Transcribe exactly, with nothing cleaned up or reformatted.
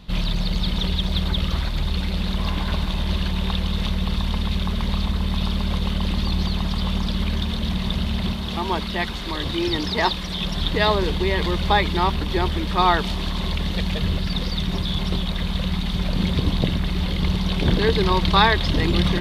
I'm gonna text Mardine and tell, tell her that we had, we're fighting off the jumping carp. There's an old fire extinguisher.